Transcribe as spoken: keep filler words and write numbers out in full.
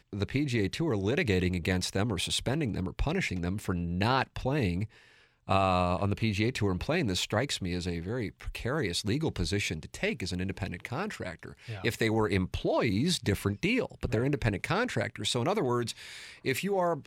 the P G A Tour litigating against them or suspending them or punishing them for not playing uh, on the P G A Tour and playing this strikes me as a very precarious legal position to take as an independent contractor. Yeah. If they were employees, different deal, but right. they're independent contractors. So in other words, if you are